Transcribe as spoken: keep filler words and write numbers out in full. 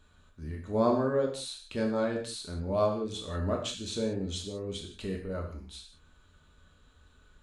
The agglomerates, kenites, and lavas are much the same as those at Cape Evans.